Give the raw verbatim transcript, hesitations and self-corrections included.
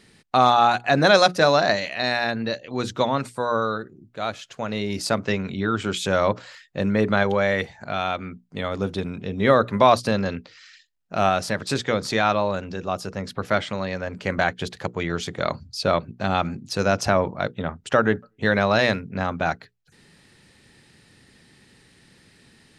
Uh, and then I left L A and was gone for, gosh, twenty something years or so, and made my way. Um, you know, I lived in, in New York and Boston and uh, San Francisco and Seattle, and did lots of things professionally, and then came back just a couple of years ago. So, um, so that's how I, you know, started here in L A, and now I'm back.